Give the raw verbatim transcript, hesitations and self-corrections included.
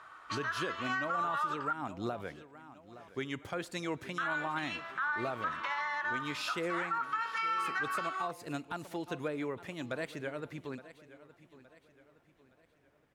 Legit, when no one else is around, loving. When you're posting your opinion online, loving. When you're sharing with someone else in an unfiltered way your opinion, but actually there are other people in